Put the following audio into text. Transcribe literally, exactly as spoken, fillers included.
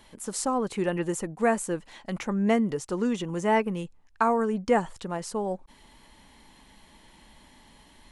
of solitude under this aggressive and tremendous delusion was agony, hourly death to my soul.